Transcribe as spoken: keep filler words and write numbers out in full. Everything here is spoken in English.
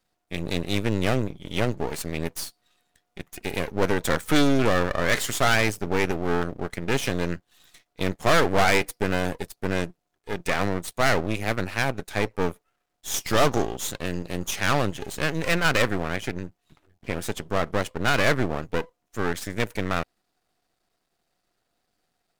and, and even young young boys. I mean, it's it, it whether it's our food, our, our exercise, the way that we're we're conditioned, and in part why it's been a it's been a, a downward spiral. We haven't had the type of struggles and, and challenges, and and not everyone. I shouldn't paint with such a broad brush, but not everyone, but for a significant amount